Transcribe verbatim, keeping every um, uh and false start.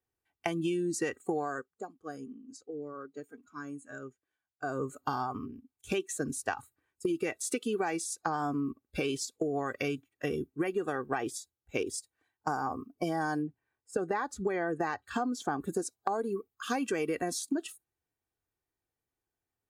and use it for dumplings or different kinds of of um, cakes and stuff. So you get sticky rice um, paste or a, a regular rice paste. Um, and so that's where that comes from, because it's already hydrated and it's much